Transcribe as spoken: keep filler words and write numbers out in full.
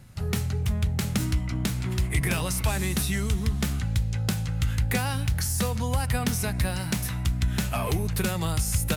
Играла с памятью, как с облаком закат, а утром осталась